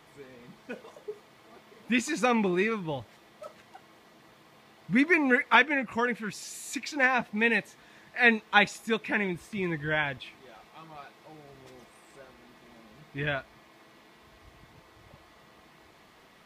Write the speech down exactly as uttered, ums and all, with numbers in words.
This is unbelievable. We've been, re I've been recording for six and a half minutes and I still can't even see in the garage. Yeah, I'm at almost seventeen. Yeah.